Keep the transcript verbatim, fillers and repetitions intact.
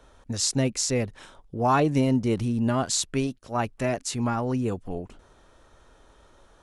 The snake said, "Why then did he not speak like that to my Leopold?"